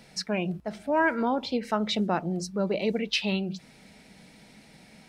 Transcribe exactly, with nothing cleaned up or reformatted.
screen. The four multi-function buttons will be able to change